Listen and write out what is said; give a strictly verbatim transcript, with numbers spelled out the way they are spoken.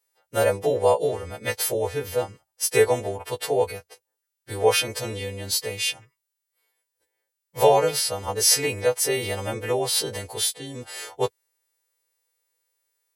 när en boaorm med två huvuden steg ombord på tåget vid Washington Union Station. Varelsen hade slingrat sig genom en blå sidenkostym och